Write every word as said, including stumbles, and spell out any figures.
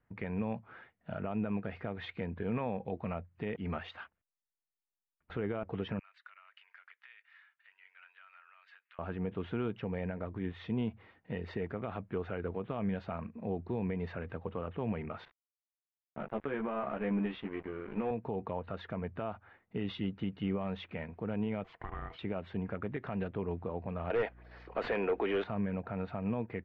験のランダム化比較試験というのを行っていました。それが今年の夏から秋にかけて、ニューイングランド・ジャーナル・ランセットをはじめとする著名な学術誌に成果が発表されたことは皆さん多くを目にされたことだと思います。例えば、レムデシビルの効果を確かめた エーシーティーティーワン 試験、これはにがつからしがつにかけて患者登録が行われ、せんろくじゅうさんめいの患者さんの結